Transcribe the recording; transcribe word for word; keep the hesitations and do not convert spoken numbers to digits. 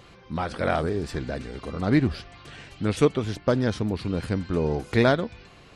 Más grave es el daño del coronavirus. Nosotros, España, somos un ejemplo claro